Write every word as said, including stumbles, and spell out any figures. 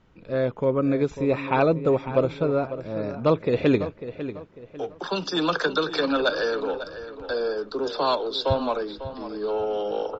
kooban naga siiya xaaladda waxbarashada dalka ee xilligan. runtii marka dalkeena la eego duruufaha uu soo maray iyo